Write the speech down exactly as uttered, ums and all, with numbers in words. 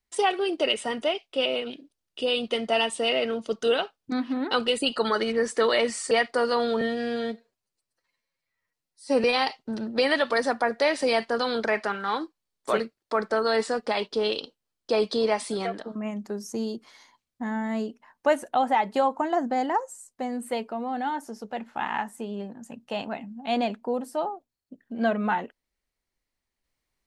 hace algo interesante que, que intentar hacer en un futuro. Uh-huh. Aunque sí, como dices tú, es sería todo un... Sería, viéndolo por esa parte, sería todo un reto, ¿no? Por, sí. por todo eso que hay que, que hay que ir haciendo. Documentos, sí. Ay, pues, o sea, yo con las velas pensé como, no, eso es súper fácil, no sé qué. Bueno, en el curso, normal.